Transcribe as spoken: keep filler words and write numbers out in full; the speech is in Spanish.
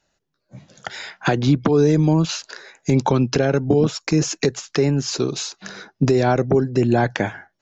Allí podemos encontrar bosques extensos de árbol de laca.